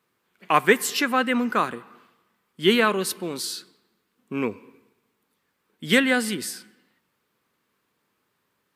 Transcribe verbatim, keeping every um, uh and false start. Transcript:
aveți ceva de mâncare? Ei au răspuns, nu. El i-a zis,